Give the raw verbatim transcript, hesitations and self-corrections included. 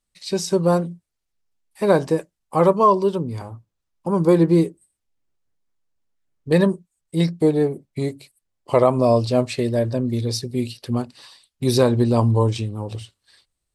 Açıkçası ben herhalde araba alırım ya. Ama böyle bir benim ilk böyle büyük paramla alacağım şeylerden birisi büyük ihtimal güzel bir Lamborghini olur.